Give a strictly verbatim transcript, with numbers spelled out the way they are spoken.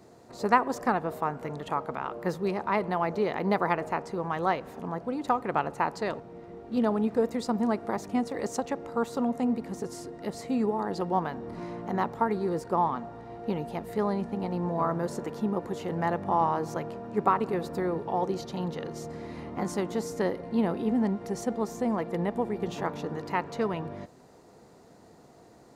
So that was kind of a fun thing to talk about, because we I had no idea. I never had a tattoo in my life. And I'm like, what are you talking about, a tattoo? You know, when you go through something like breast cancer, it's such a personal thing because it's, it's who you are as a woman, and that part of you is gone. You know, you can't feel anything anymore. Most of the chemo puts you in menopause. Like, your body goes through all these changes. And so just the, you know, even the, the simplest thing like the nipple reconstruction, the tattooing,